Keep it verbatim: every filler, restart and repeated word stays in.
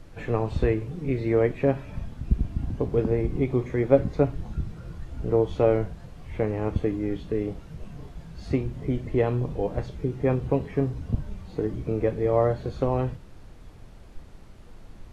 R C Easy U H F, but with the EagleTree Vector, and also showing you how to use the C P P M or S P P M function so that you can get the R S S I.